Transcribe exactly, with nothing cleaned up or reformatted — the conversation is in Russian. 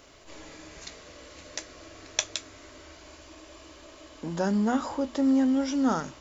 да нахуй ты мне нужна